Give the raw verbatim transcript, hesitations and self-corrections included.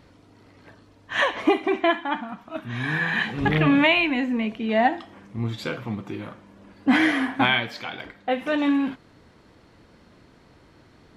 Nou, mm, mm. Gemeen is Nicky, hè? Dat moest ik zeggen van Mattea. Nee, het is kei lekker. Even een...